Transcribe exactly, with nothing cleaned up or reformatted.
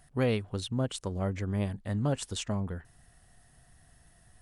Ray was much the larger man and much the stronger.